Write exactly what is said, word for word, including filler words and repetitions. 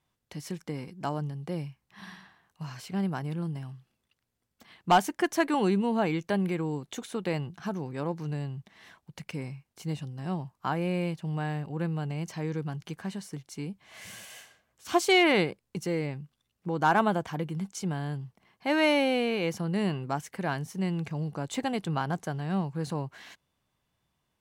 됐을 때 나왔는데 와, 시간이 많이 흘렀네요. 마스크 착용 의무화 일 단계로 축소된 하루, 여러분은 어떻게 지내셨나요? 아예 정말 오랜만에 자유를 만끽하셨을지. 사실 이제 뭐 나라마다 다르긴 했지만 해외에서는 마스크를 안 쓰는 경우가 최근에 좀 많았잖아요. 그래서